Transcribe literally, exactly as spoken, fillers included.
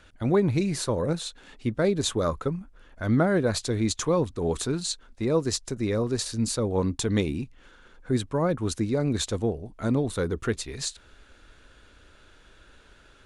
And when he saw us, he bade us welcome, and married us to his twelve daughters, the eldest to the eldest, and so on to me, whose bride was the youngest of all, and also the prettiest.